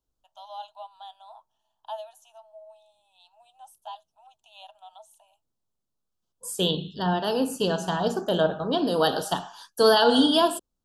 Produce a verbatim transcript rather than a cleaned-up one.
todo algo a mano, ha de haber sido muy, muy nostálgico, muy tierno, no sé. Sí, la verdad que sí, o sea, eso te lo recomiendo igual, o sea, todavía